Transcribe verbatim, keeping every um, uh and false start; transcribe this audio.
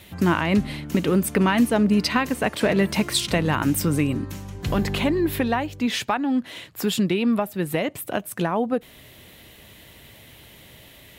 ein, mit uns gemeinsam die tagesaktuelle Textstelle anzusehen. Und kennen vielleicht die Spannung zwischen dem, was wir selbst als Glaube